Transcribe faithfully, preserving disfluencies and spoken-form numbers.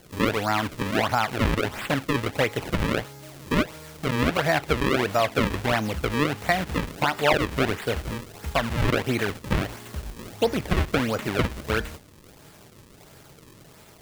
it around to more hot water, simply to take it to the You never have to worry about them again with the real tank hot water heater system from the heater. We'll be talking with you, experts.